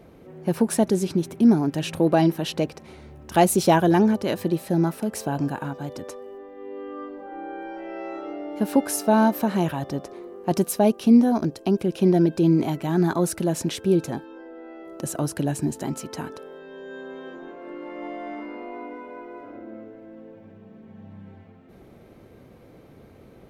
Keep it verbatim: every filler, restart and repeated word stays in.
Herr Fuchs hatte sich nicht immer unter Strohballen versteckt. dreißig Jahre lang hatte er für die Firma Volkswagen gearbeitet. Herr Fuchs war verheiratet, hatte zwei Kinder und Enkelkinder, mit denen er gerne ausgelassen spielte. Das ausgelassen ist ein Zitat.